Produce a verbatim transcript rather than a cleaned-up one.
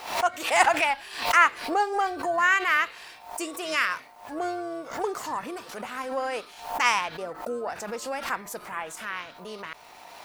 โอเคโอเคอ่ะมึงมึงกูว่านะจริงๆอ่ะมึงมึงขอที่ไหนก็ได้เว้ยแต่เดี๋ยวกูอ่ะจะไปช่วยทำเซอร์ไพรส์ให้ดีไหม